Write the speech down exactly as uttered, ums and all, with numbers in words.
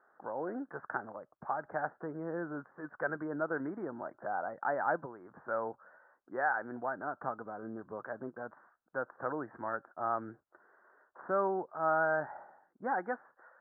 growing, just kind of like podcasting is. It's it's going to be another medium like that, I, I, I believe. So, yeah, I mean, why not talk about it in your book? I think that's that's totally smart. Um, so, uh, yeah, I guess